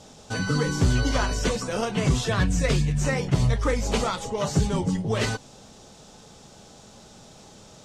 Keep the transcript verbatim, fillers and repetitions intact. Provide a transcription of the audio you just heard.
And Chris, you got a sister, her name Shantae. And Tay, that crazy rocks cross the Milky Way.